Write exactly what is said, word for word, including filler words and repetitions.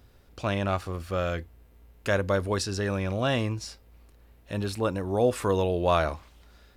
playing off of uh, Guided by Voices Alien Lanes and just letting it roll for a little while.